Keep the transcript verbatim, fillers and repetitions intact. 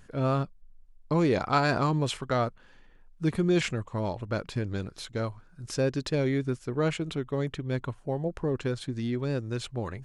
Uh, oh yeah, I almost forgot. The commissioner called about ten minutes ago and said to tell you that the Russians are going to make a formal protest to the U N this morning.